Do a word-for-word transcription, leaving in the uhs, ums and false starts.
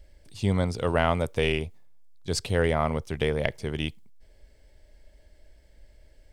humans around that they just carry on with their daily activity.